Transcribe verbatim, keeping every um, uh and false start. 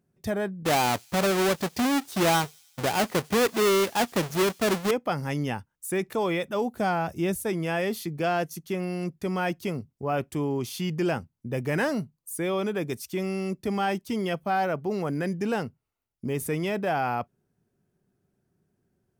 tarar da farar wata tunkiya da aka feɗe aka jefar gefen hanya, sai kawai ya ɗauka ya sanya ya shiga cikin tumakin, wato shi dilan. Daga nan sai wani daga cikin tumakin ya fara bin wannan dilan mai sanye da